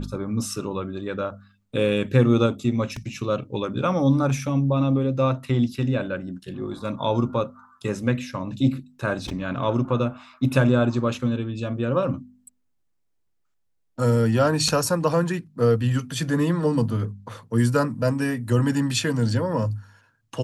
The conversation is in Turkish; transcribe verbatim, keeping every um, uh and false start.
tabii Mısır olabilir ya da e, Peru'daki Machu Picchu'lar olabilir ama onlar şu an bana böyle daha tehlikeli yerler gibi geliyor. O yüzden Avrupa gezmek şu anlık ilk tercihim. Yani Avrupa'da İtalya harici başka önerebileceğim bir yer var mı? Ee, yani şahsen daha önce e, bir yurt dışı deneyimim olmadı. O yüzden ben de görmediğim bir şey önereceğim ama